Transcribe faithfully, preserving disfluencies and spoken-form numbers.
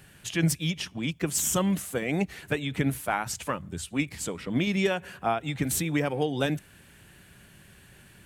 Questions each week of something that you can fast from. This week, social media. Uh, you can see we have a whole Lent